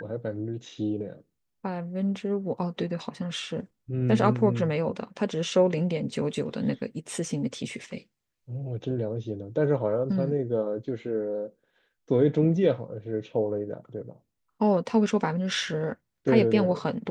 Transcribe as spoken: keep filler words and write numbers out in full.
我还百分之七呢。百分之五，哦，对对，好像是，但是 Upwork 是嗯嗯没有的，它只是收零点九九的那个一次性的提取费。嗯，哦，真良心呢。但是好像他嗯，那个就是作为中介，好像是抽了一点儿，对吧？哦，他会收百分之十，他也变过对对对，很